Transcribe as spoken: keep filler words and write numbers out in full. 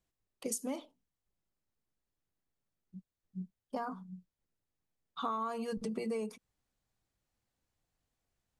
किसमें? क्या? हाँ, युद्ध भी देख।